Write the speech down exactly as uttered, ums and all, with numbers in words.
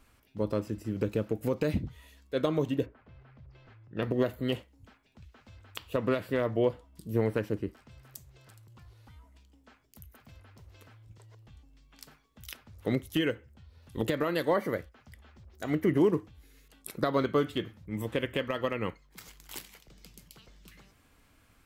Botar detetive daqui a pouco. Vou até, até dar uma mordida na bolachinha. Essa bolachinha é boa. Deixa eu mostrar isso aqui. Como que tira? Vou quebrar o negócio, velho. Tá muito duro. Tá bom, depois eu tiro. Não vou querer quebrar agora, não.